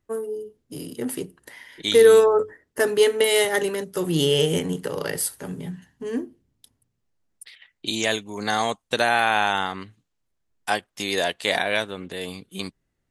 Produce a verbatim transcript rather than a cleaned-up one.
y, y en fin. Pero Y también me alimento bien y todo eso también. ¿Mm? ¿Y alguna otra mm, actividad que hagas donde